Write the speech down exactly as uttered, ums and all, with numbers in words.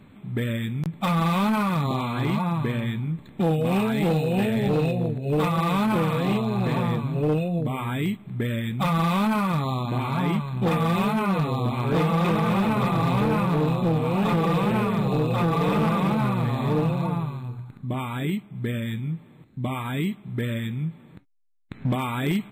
bend, I bend, I bend, I bend, I bend, I bend, I bend, I bend,